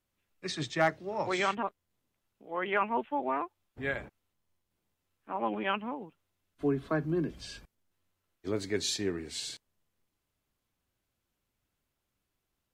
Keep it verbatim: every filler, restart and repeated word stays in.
This is Jack Walsh. Were you on hold? Were you on hold for a while? Yeah. How long were you on hold? Forty-five minutes. Let's get serious.